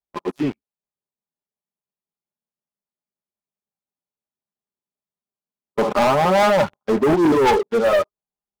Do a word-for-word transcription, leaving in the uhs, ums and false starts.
뭐지? 아, 너무 이거 내가